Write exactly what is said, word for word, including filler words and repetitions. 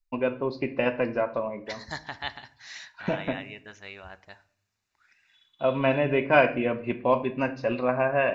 मगर तो उसकी तह तक जाता हूँ एकदम। हाँ यार, ये तो सही बात है। अब मैंने देखा कि अब हिप हॉप इतना चल रहा है,